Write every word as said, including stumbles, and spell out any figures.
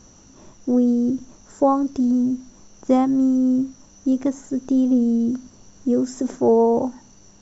为皇帝赞美伊克斯蒂里尤斯佛。